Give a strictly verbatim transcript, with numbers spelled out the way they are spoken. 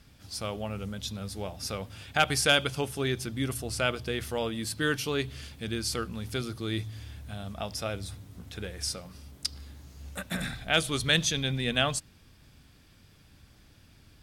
So I wanted to mention that as well. So happy Sabbath. Hopefully it's a beautiful Sabbath day for all of you spiritually. It is certainly physically um, outside as today. So as was mentioned in the announcement,